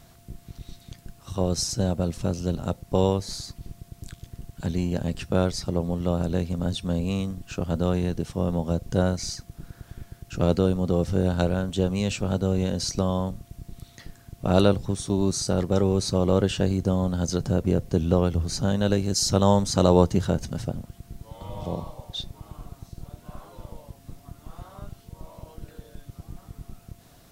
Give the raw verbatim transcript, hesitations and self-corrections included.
خاصه ابوالفضل العباس، علی اکبر سلام الله علیهم اجمعین، شهدای دفاع مقدس، شهدای مدافع حرم، جمیع شهدای اسلام و علی الخصوص سربر و سالار شهیدان حضرت ابی عبدالله الحسین علیه السلام صلواتی ختم فرمایید.